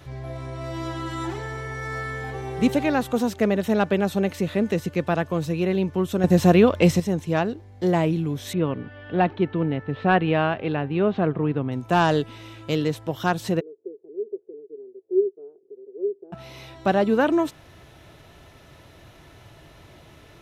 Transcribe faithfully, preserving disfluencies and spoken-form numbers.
Dice que las cosas que merecen la pena son exigentes y que para conseguir el impulso necesario es esencial la ilusión, la quietud necesaria, el adiós al ruido mental, el despojarse de los pensamientos que nos llenan de culpa, de vergüenza, para ayudarnos